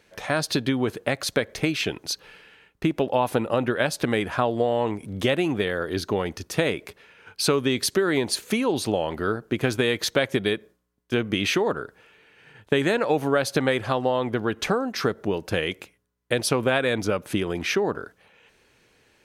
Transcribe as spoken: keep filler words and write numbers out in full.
It has to do with expectations. People often underestimate how long getting there is going to take. So the experience feels longer because they expected it to be shorter. They then overestimate how long the return trip will take, and so that ends up feeling shorter.